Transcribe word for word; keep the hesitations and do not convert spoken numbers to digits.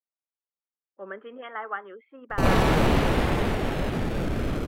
我们今天来玩游戏吧。